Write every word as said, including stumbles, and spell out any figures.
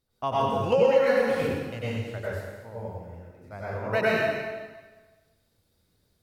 of the glory of the King in present form. Ready?